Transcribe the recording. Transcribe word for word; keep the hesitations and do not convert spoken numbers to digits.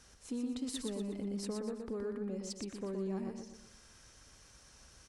seemed to swim in a sort of blurred mist before the eyes.